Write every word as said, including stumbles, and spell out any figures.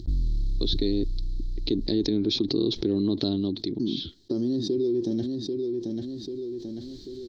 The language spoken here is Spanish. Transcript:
pues que, que haya tenido resultados, pero no tan óptimos. También es cierto que tan es cierto que tan es cierto que tan es cierto